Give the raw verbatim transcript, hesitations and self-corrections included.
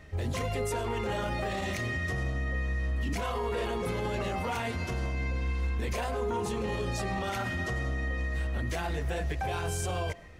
And you can tell me nothing, you know that I'm doing it right. 내가 누군지 묻지 마, I'm 달리 된 Picasso.